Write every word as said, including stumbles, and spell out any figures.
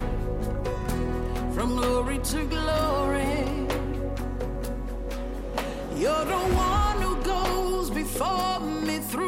From glory to glory, you're the one who goes before me through